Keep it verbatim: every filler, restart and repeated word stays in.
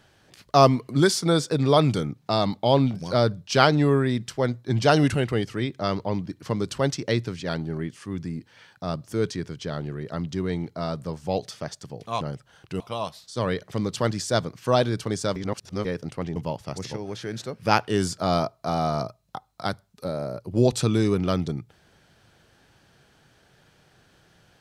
Um, listeners in London, um, on uh, January twenty in January twenty twenty-three, um, on the, from the twenty-eighth of January through the uh, thirtieth of January, I'm doing uh, the Vault Festival. Oh, no, doing class. Sorry, from the twenty-seventh, Friday the twenty-seventh, you know, twenty-eighth and twentieth Vault Festival. What's your, what's your Insta? That is uh, uh, at uh, Waterloo in London.